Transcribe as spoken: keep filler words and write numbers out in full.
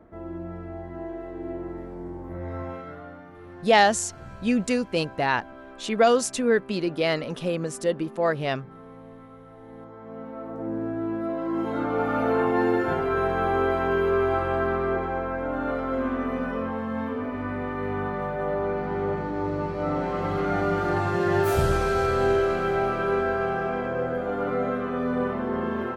Yes, you do think that. She rose to her feet again and came and stood before him.